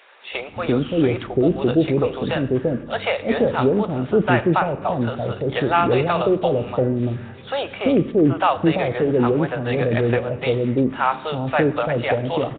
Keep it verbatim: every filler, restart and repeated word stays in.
情会有水土不服的情况出现，而且原厂不只是在半导测试，也拉对到了东盟，所以可以知道这个原厂为的这个 F 七 D， 它是在怎样做的。